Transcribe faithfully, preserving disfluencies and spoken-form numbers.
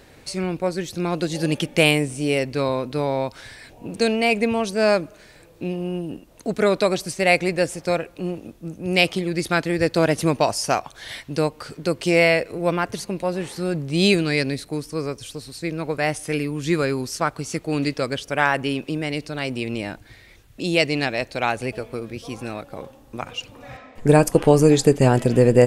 U Simonskom pozorištu malo dođe do neke tenzije, do, do, do negde možda m, upravo toga što ste rekli da se to, neki ljudi smatraju da je to recimo posao. Dok, dok je u amaterskom pozorištu divno jedno iskustvo zato što su svi mnogo veseli, uživaju u svakoj sekundi toga što radi i, i meni je to najdivnija i jedina eto, razlika koju bih iznala kao važno. Gradsko pozorište Teatar devedeset